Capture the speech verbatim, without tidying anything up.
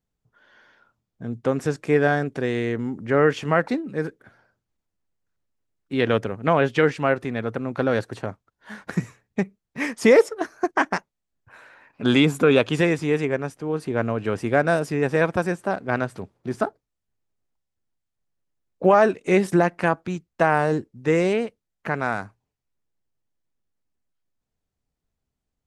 Entonces queda entre mm, George Martin es- y el otro. No, es George Martin, el otro nunca lo había escuchado. ¿Sí es? Listo, y aquí se decide si ganas tú o si gano yo. Si ganas, si aciertas esta, ganas tú. ¿Listo? ¿Cuál es la capital de Canadá?